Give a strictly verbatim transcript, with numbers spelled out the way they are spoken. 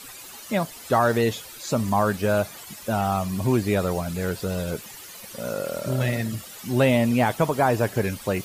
you know, Darvish, Samardzija, um, who was the other one? There's a uh, Lynn. Lynn, yeah, a couple guys I could inflate.